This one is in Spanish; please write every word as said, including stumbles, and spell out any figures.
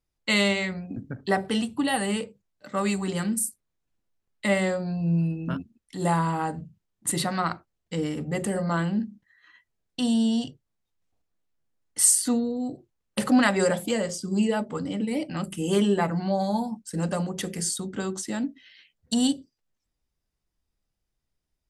Eh, la película de Robbie Williams, eh, Ah, la, se llama eh, Better Man y su, es como una biografía de su vida, ponele, ¿no? Que él la armó, se nota mucho que es su producción, y